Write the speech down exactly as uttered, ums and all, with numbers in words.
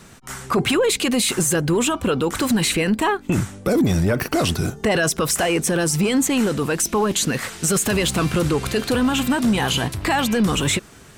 Kupiłeś kiedyś za dużo produktów na święta? Hmm, pewnie, jak każdy. Teraz powstaje coraz więcej lodówek społecznych. Zostawiasz tam produkty, które masz w nadmiarze. Każdy może się